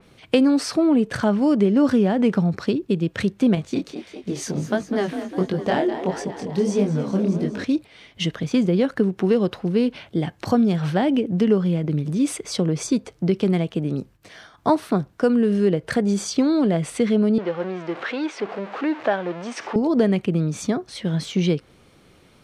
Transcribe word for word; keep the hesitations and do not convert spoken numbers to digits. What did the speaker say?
énonceront les travaux des lauréats des Grands Prix et des prix thématiques. Ils sont vingt-neuf au total pour cette deuxième remise de prix. Je précise d'ailleurs que vous pouvez retrouver la première vague de lauréats deux mille dix sur le site de Canal Académie. Enfin, comme le veut la tradition, la cérémonie de remise de prix se conclut par le discours d'un académicien sur un sujet